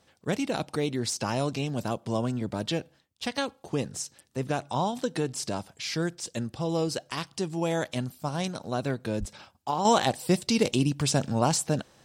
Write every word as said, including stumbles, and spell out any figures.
Ready to upgrade your style game without blowing your budget? Check out Quince. They've got all the good stuff, shirts and polos, activewear, and fine leather goods, all at fifty to eighty percent less than